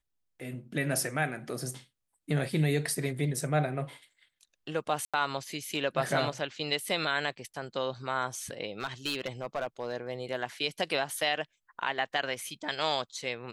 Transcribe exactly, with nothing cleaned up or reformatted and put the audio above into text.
en plena semana. Entonces, imagino yo que sería en fin de semana, ¿no? Lo pasamos, sí, sí, lo pasamos Ajá. al fin de semana, que están todos más, eh, más libres, ¿no? Para poder venir a la fiesta, que va a ser a la tardecita noche,